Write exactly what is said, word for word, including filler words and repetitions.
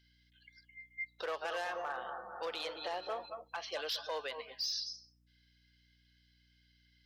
Programa orientado hacia los jóvenes.